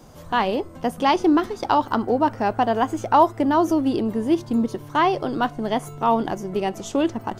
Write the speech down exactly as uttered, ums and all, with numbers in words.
frei. Das gleiche mache ich auch am Oberkörper. Da lasse ich auch genauso wie im Gesicht die Mitte frei und mache den Rest braun, also die ganze Schulterpartie